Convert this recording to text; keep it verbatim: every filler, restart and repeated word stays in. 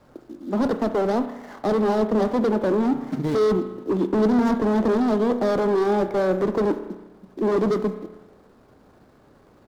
बहुत अच्छा प्रोग्राम। और मैं एक मैसेज देना चाहूँगी कि मेरी माँ तुम्हें नहीं हैगी और मैं एक बिल्कुल मेरी बेटी